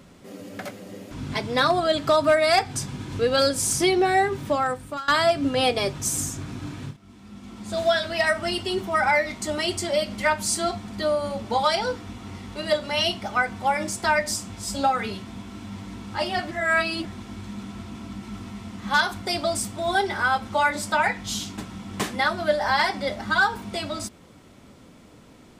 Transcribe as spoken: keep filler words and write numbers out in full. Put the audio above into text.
And now we will cover it. We will simmer for five minutes. So while we are waiting for our tomato egg drop soup to boil, we will make our cornstarch slurry. I have here half tablespoon of cornstarch. Now we will add half tablespoon